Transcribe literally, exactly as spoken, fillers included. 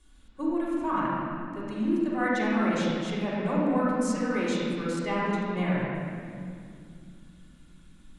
Who would have thought that the youth of our generation should have no more consideration for established merit?